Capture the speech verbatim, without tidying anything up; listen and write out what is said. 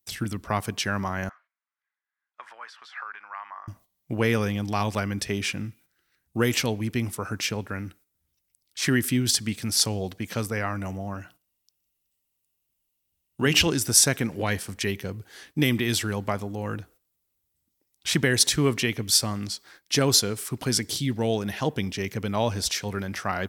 through the prophet Jeremiah. A voice was heard in Ramah, wailing and loud lamentation, Rachel weeping for her children. She refused to be consoled because they are no more. Rachel is the second wife of Jacob, named Israel by the Lord. She bears two of Jacob's sons, Joseph, who plays a key role in helping Jacob and all his children and tribe